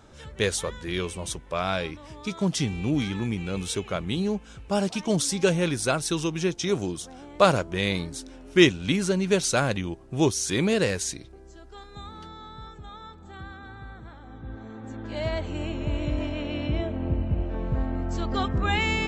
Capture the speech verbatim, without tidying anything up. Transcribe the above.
Peço a Deus, nosso Pai, que continue iluminando seu caminho para que consiga realizar seus objetivos. Parabéns! Feliz aniversário! Você merece!